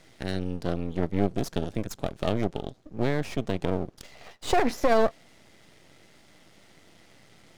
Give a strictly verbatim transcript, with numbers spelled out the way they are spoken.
and um, your view of this, because I think it's quite valuable. Where should they go? Sure. So